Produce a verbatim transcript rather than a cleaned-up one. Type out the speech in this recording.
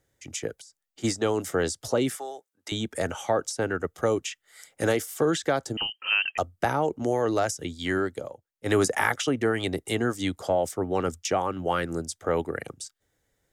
relationships. He's known for his playful, deep, and heart-centered approach, and I first got to meet him about more or less a year ago, and it was actually during an interview call for one of John Wineland's programs.